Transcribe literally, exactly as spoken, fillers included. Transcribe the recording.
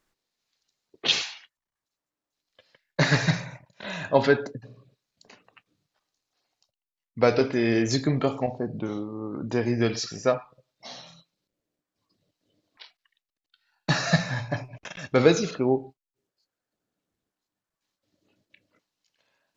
En fait, bah toi t'es Zuckerberg en fait de des Riddles, c'est ça? Bah vas-y frérot.